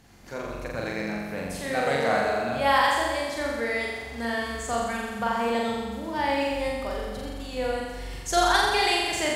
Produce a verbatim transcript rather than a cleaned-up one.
Karoon ka talaga ng friends. True. Nabarkada, ano? Yeah, as an introvert na sobrang bahay lang ang buhay, ganyan, Call of Duty yun. So, ang galing kasi